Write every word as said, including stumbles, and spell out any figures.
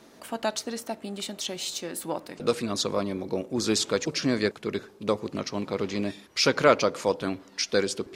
Kwota czterysta pięćdziesiąt sześć złotych. Dofinansowanie mogą uzyskać uczniowie, których dochód na członka rodziny przekracza kwotę czterysta